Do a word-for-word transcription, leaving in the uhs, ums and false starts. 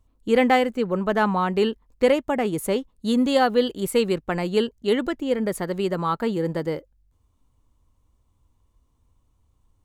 இரண்டாயிரத்தி ஒன்பதாம் ஆண்டில், திரைப்பட இசை இந்தியாவில் இசை விற்பனையில் எழுபத்தி இரண்டு சதவீதமாக இருந்தது.